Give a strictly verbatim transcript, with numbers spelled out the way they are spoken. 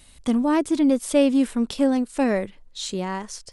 Then why didn't it save you from killing Ferd? She asked.